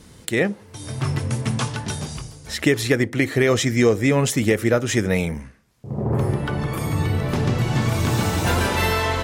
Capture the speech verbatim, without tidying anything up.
Και σκέψεις για διπλή χρέωση διοδίων στη γέφυρα του Σίδνεϊ.